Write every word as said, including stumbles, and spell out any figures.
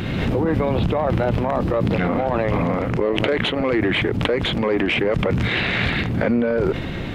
We're going to start that markup in the morning. All right. Well, take some leadership. Take some leadership, and and uh,